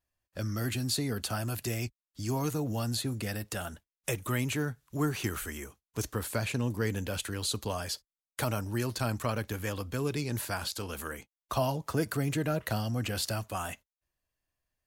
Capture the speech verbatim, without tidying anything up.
Emergency or time of day, you're the ones who get it done. At Grainger, we're here for you with professional-grade industrial supplies. Count on real-time product availability and fast delivery. Call, click Grainger dot com, or just stop by.